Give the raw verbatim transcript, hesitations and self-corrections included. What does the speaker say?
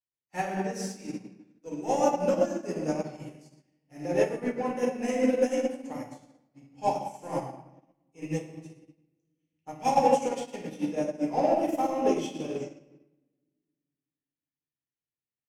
having this seal, the Lord knoweth them that are his, and that every one that nameth the name of Christ depart from iniquity. Now, Paul instructs Timothy that the only foundation that is